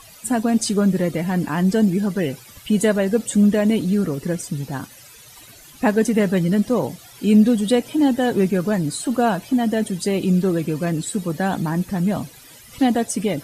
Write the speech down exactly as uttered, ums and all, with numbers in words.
사관 직원들에 대한 안전 위협을 비자 발급 중단의 이유로 들었습니다. 바거지 대변인은 또 인도 주재 캐나다 외교관 수가 캐나다 주재 인도 외교관 수보다 많다며 캐나다 측에